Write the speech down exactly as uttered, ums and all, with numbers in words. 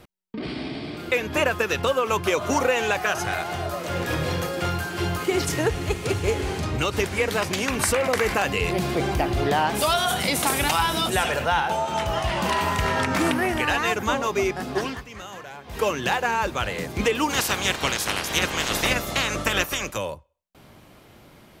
Entérate de todo lo que ocurre en la casa. No te pierdas ni un solo detalle. Espectacular. Todo está grabado. La verdad. Gran Hermano V I P, última hora, con Lara Álvarez. De lunes a miércoles a las diez menos diez en Telecinco.